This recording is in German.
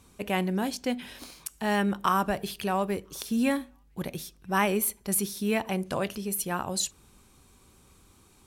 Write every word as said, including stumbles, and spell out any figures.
gerne möchte. Ähm, aber ich glaube hier, oder ich weiß, dass ich hier ein deutliches Ja ausspreche.